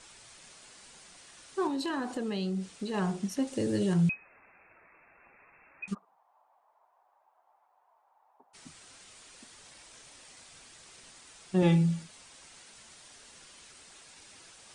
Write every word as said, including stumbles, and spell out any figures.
Não, já também. Já, com certeza já. É.